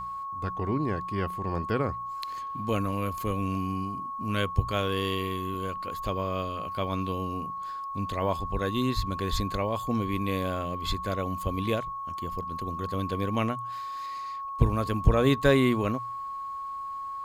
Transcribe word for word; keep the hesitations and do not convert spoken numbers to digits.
da Coruña, aquí a Formentera. Bueno, fue un, una época de... Estaba acabando un, un trabajo por allí, me quedé sin trabajo, me vine a visitar a un familiar, aquí a Formentera, concretamente a mi hermana, por una temporadita y bueno...